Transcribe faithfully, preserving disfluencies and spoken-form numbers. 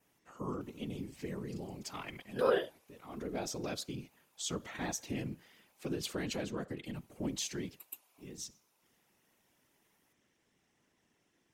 heard in a very long time. And that Andre Vasilevsky surpassed him for this franchise record in a point streak is